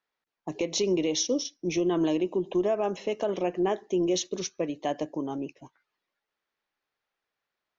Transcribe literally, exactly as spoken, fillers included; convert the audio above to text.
Aquests ingressos, junt amb l'agricultura van fer que el regnat tingués prosperitat econòmica.